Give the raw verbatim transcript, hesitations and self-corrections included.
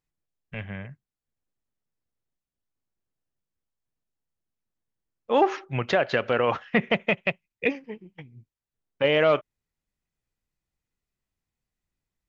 Ujú. Uf, muchacha, pero... Pero